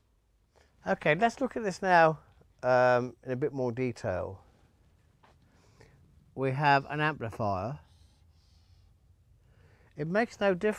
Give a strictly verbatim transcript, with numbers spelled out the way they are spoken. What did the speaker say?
Okay, let's look at this now um, in a bit more detail. We have an amplifier. It makes no difference